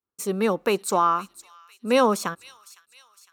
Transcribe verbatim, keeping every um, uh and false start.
是没有被抓，没有想